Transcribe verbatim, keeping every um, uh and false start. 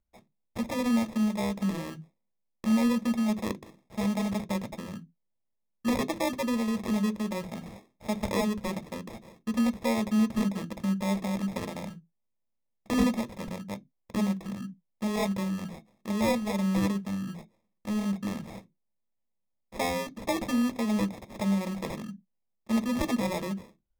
This was a message from the very command. When I listened to the tape, Sam never spoke it to him. The episodes will be released on a weekly basis, such that while you play the tape, you can look forward to new content between Thursday and Saturday. Some of the text was that dinner time, I love doing this, I love writing naughty things, and then it's nice. So, stay tuned for the next Stimulating Freedom. And if you haven't already,